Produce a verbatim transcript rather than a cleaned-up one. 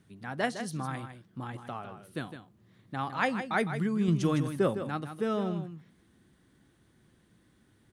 Now that's just my my thought of the film. Now I I really enjoyed the film. Now the film